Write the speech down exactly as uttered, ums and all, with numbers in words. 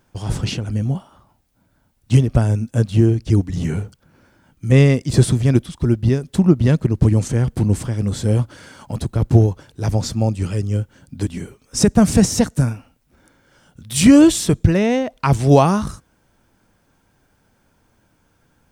rafraîchir la mémoire. Dieu n'est pas un, un Dieu qui est oublieux, mais il se souvient de tout, ce que le bien, tout le bien que nous pourrions faire pour nos frères et nos sœurs, en tout cas pour l'avancement du règne de Dieu. C'est un fait certain. Dieu se plaît à voir